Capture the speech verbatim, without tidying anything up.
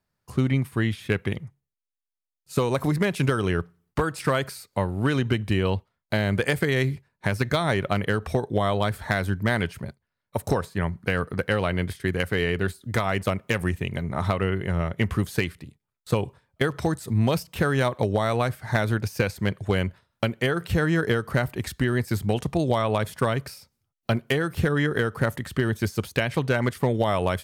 including free shipping. So like we mentioned earlier, bird strikes are a really big deal, and the F A A has a guide on airport wildlife hazard management. Of course, you know, the airline industry, the F A A, there's guides on everything and how to uh, improve safety. So airports must carry out a wildlife hazard assessment when an air carrier aircraft experiences multiple wildlife strikes, an air carrier aircraft experiences substantial damage from a wildlife